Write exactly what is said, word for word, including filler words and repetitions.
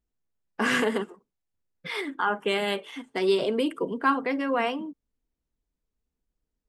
Ok, tại vì em biết cũng có một cái cái quán